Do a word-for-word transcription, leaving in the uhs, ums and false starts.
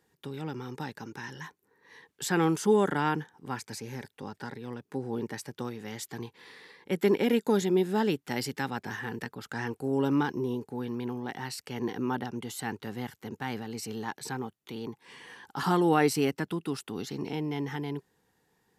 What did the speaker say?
sattui olemaan paikan päällä. Sanon suoraan, vastasi Herttuatar, jolle puhuin tästä toiveestani, etten erikoisemmin välittäisi tavata häntä, koska hän kuulemma, niin kuin minulle äsken Madame de Saint-Euverten päivällisillä sanottiin, haluaisi, että tutustuisin ennen hänen